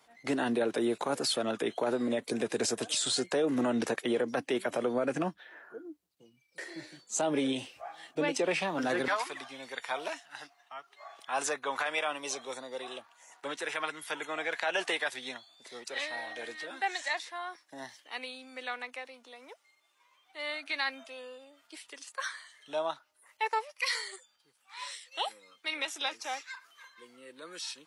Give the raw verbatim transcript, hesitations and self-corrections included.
ግን አንድ ያልጠየቅኳት እሷን አልጠየቅኳትም ምን ያክል እንደተደሰተች እሱ ስታየው ምን እንደተቀየረባት ጠይቃታለሁ ማለት ነው። ሳምሪ በመጨረሻ መናገር የምትፈልጊው ነገር ካለ አልዘጋውም ካሜራውን የሚዘጋው ነገር የለም። በመጨረሻ ማለት የምትፈልገው ነገር ካለ ልጠይቃት ብዬ ነው። በመጨረሻ ደረጃ በመጨረሻ እኔ የምለው ነገር የለኝም። ግን አንድ ጊፍት ልስጣ ለማ ለታፍቅ ምን ይመስላችኋል? ለኛ ለምሽ